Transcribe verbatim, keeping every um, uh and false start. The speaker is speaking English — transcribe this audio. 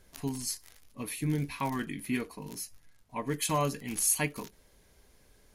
Examples of human-powered vehicles are rickshaws and cycle.